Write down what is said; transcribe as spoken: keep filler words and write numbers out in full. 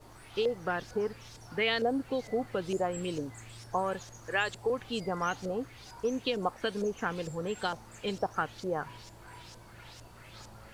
ایک بار پھر دیانند کو خوب پذیرائی ملی اور راجکوٹ کی جماعت نے ان کے مقصد میں شامل ہونے کا انتخاب کیا۔